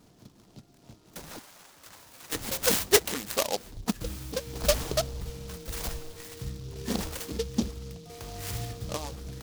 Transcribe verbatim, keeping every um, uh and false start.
Stick himself.